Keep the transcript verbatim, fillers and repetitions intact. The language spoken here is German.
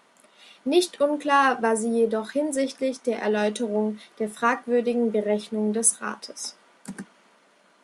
Nicht unklar war sie jedoch hinsichtlich der Erläuterung der fragwürdigen Berechnungen des Rates.